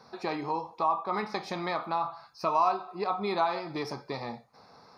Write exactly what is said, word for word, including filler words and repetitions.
चाहिए हो तो आप कमेंट सेक्शन में अपना सवाल या अपनी राय दे सकते हैं।